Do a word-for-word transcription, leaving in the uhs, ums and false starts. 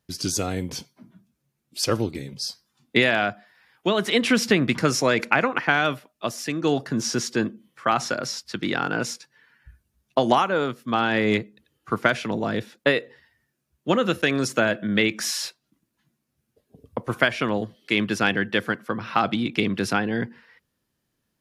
who's designed several games. Yeah. Well, it's interesting because like I don't have a single consistent process, to be honest. A lot of my professional life, it, one of the things that makes a professional game designer different from a hobby game designer